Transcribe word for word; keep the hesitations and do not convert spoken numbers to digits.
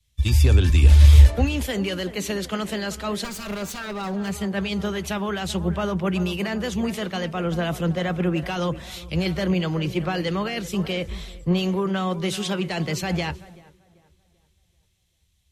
Noticia del día. Un incendio del que se desconocen las causas arrasaba un asentamiento de chabolas ocupado por inmigrantes muy cerca de Palos de la Frontera, pero ubicado en el término municipal de Moguer, sin que ninguno de sus habitantes haya